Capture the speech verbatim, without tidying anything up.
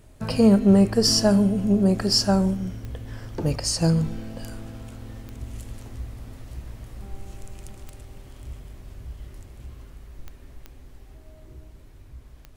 I can't make a sound, make a sound, make a sound.